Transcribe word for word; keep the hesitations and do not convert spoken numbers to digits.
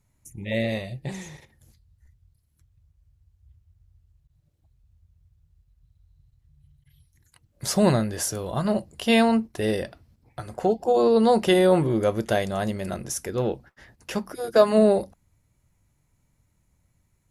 ねえ。そうなんですよ。あの、軽音って、あの、高校の軽音部が舞台のアニメなんですけど、曲がも